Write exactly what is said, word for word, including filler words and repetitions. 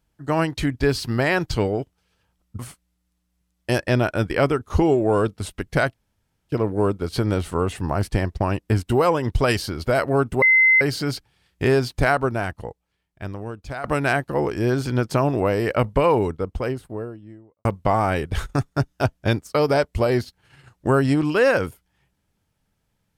going to dismantle, and, and uh, the other cool word, the spectacular word that's in this verse from my standpoint, is dwelling places. That word dwelling places is tabernacle. And the word tabernacle is, in its own way, abode, the place where you abide. And so that place where you live.